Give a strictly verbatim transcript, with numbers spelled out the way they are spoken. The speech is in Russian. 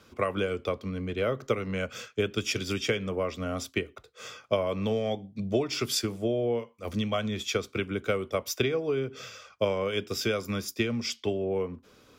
управляют атомными реакторами, это чрезвычайно важный аспект. Но больше всего внимание сейчас привлекают обстрелы. Это связано с тем, что